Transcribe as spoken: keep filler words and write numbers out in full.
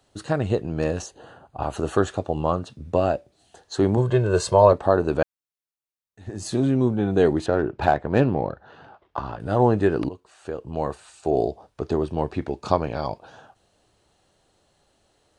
was kind of hit and miss uh, for the first couple months. But so we moved into the smaller part of the venue. As soon as we moved into there, we started to pack them in more. Uh, not only did it look more full, but there was more people coming out.